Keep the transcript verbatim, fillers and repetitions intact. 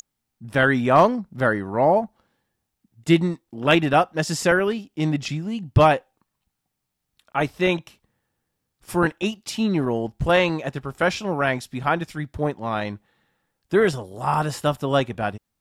very young, very raw, didn't light it up necessarily in the G League, but I think for an eighteen-year-old playing at the professional ranks behind a three-point line, there is a lot of stuff to like about him.